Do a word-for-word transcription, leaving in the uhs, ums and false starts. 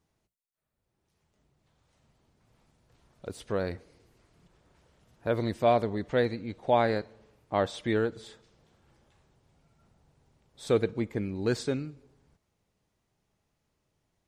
Let's pray. Heavenly Father, we pray that you quiet our spirits so that we can listen